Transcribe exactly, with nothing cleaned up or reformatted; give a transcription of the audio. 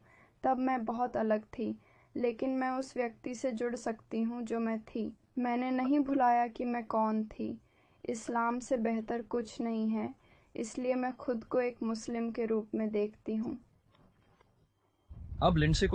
तब मैं बहुत अलग थी, लेकिन मैं उस व्यक्ति से जुड़ सकती हूँ जो मैं थी। मैंने नहीं भुलाया कि मैं कौन थी। इस्लाम से बेहतर कुछ नहीं है, इसलिए मैं खुद को एक मुस्लिम के रूप में देखती हूँ। अब लिंडसे